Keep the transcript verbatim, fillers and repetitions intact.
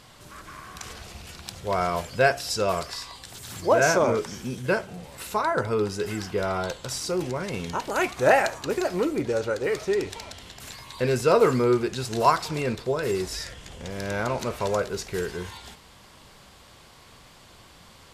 Wow, that sucks. What that, sucks? That fire hose that he's got, that's so lame. I like that. Look at that move he does right there, too. And his other move, it just locks me in place. Eh, I don't know if I like this character.